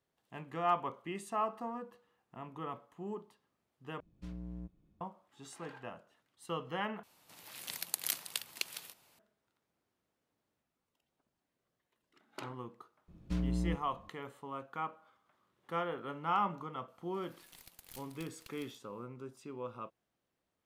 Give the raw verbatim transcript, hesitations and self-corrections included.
and grab a piece out of it. I'm gonna put them just like that. So then and look, you see how careful I cut, cut it, and now I'm gonna put it on this crystal and let's see what happens.